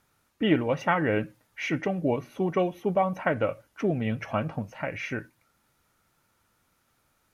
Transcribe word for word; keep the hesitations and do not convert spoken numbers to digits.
碧螺虾仁是中国苏州苏帮菜的著名传统菜式。